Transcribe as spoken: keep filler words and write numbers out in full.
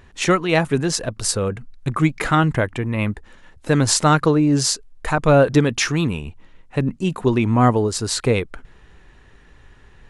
Shortly after this episode, a Greek contractor named Themistocles Papadimitrini had an equally marvelous escape.